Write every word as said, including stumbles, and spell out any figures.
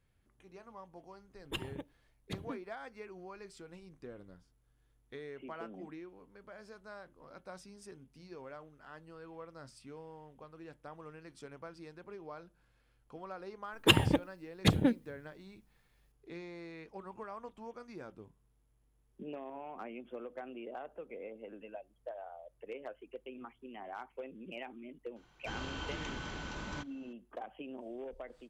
quería nomás un poco entender. En Guairá ayer hubo elecciones internas. Eh, sí, para señor. Cubrir, me parece hasta, hasta sin sentido, ¿verdad? Un año de gobernación, cuando que ya estamos en elecciones para el siguiente, pero igual, como la ley marca, hicieron ayer elecciones internas y eh, Honor Colorado no tuvo candidato. No, hay un solo candidato que es el de la lista tres, así que te imaginarás, fue meramente un cambio y casi no hubo participación.